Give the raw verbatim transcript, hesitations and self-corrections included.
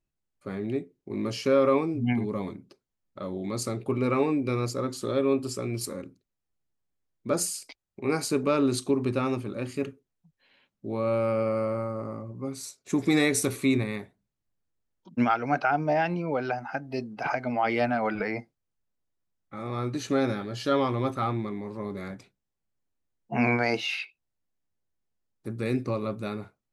فاهمني؟ ونمشيها راوند مم. وراوند، او مثلا كل راوند انا اسالك سؤال وانت تسالني سؤال بس، ونحسب بقى السكور بتاعنا في الاخر، وبس شوف مين هيكسب فينا يعني. معلومات عامة يعني، ولا هنحدد حاجة معينة ولا ايه؟ انا ما عنديش مانع، مشيها معلومات عامة المرة دي عادي. ماشي. تبدأ انت ولا ابدأ انا؟